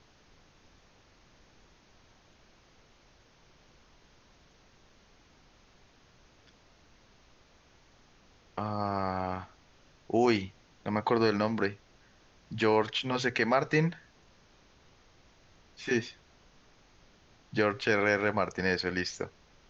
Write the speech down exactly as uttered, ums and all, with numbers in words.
Ah, uy, no me acuerdo del nombre. George no sé qué Martin. Sí, George R R. Martin, eso, listo.